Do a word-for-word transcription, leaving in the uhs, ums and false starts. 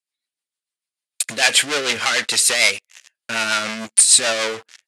That's really hard to say. Um, so